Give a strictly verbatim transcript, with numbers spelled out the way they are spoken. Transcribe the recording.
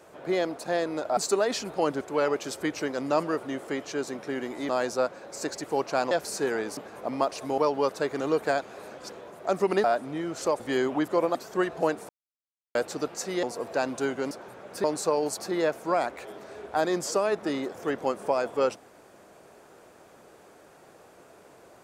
P M ten installation point of wear, which is featuring a number of new features, including equalizer, sixty-four channel F series, and much more. Well worth taking a look at. And from a uh, new soft view, we've got an three point five to the T Ls of Dan Dugan's consoles T F rack, and inside the three point five version,